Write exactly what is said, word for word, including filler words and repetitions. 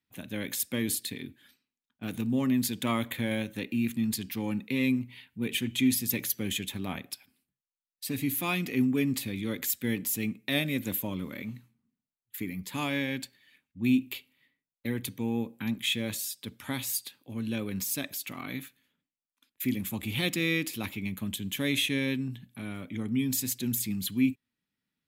that they're exposed to. Uh, the mornings are darker, the evenings are drawn in, which reduces exposure to light. So if you find in winter you're experiencing any of the following, feeling tired, weak, irritable, anxious, depressed, or low in sex drive, feeling foggy-headed, lacking in concentration, uh, your immune system seems weak,